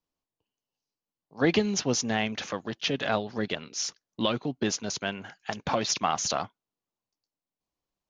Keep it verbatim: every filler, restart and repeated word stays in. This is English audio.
Riggins was named for Richard L. Riggins, local businessman and postmaster.